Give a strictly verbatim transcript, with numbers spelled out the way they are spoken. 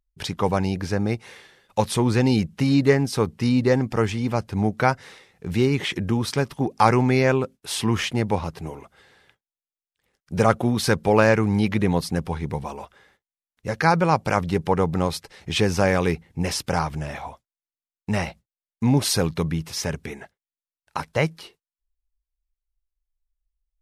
přikovaný k zemi, odsouzený týden co týden prožívat muka, v jejichž důsledku Arumiel slušně bohatnul. Draků se po Léru nikdy moc nepohybovalo. Jaká byla pravděpodobnost, že zajali nesprávného? Ne, musel to být Serpin. A teď?